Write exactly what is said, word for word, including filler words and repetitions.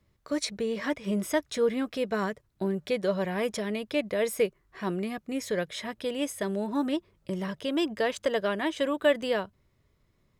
कुछ बेहद हिंसक चोरियों के बाद उनके दोहराए जाने के डर से हमने अपनी सुरक्षा के लिए समूहों में इलाके में गश्त लगाना शुरू कर दिया।